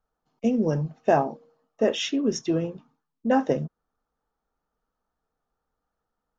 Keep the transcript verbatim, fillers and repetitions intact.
England felt that she was doing nothing.